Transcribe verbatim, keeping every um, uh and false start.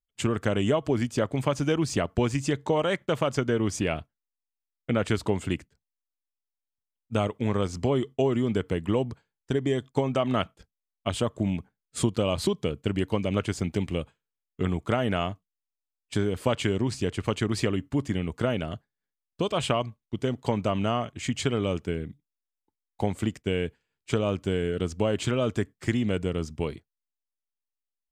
celor care iau poziție acum față de Rusia, poziție corectă față de Rusia în acest conflict. Dar un război oriunde pe glob trebuie condamnat, așa cum o sută la sută trebuie condamnat ce se întâmplă în Ucraina, ce face Rusia, ce face Rusia lui Putin în Ucraina. Tot așa putem condamna și celelalte conflicte, celelalte războaie, celelalte crime de război.